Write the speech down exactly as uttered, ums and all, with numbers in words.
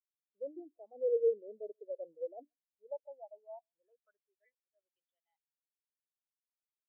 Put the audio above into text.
விண்ணின் சமநிலையை மேம்படுத்துவதன் மூலம் இலக்கை அடைய நிலைப்படுத்திகள் உதவுகின்றன.